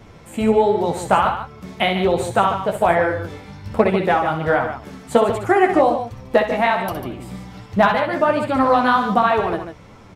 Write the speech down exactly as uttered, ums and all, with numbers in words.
fuel will stop and you'll stop the fire putting it down on the ground. So it's critical that they have one of these. Not everybody's going to run out and buy one of them.